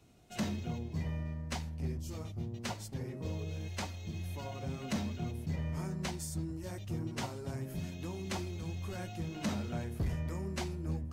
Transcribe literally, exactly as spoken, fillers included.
Don't get drunk, stay rolling, fall down on the floor. I need some yak in my life, don't need no crack in my life.